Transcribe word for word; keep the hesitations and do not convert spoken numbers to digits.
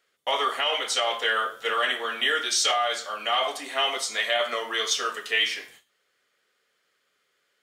Other helmets out there that are anywhere near this size are novelty helmets, and they have no real certification.